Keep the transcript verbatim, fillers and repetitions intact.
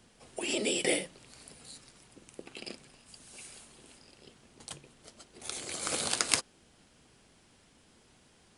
We need it.